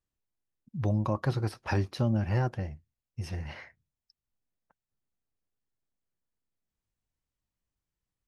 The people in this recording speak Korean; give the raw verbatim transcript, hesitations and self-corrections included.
뭔가 계속해서 발전을 해야 돼. 이제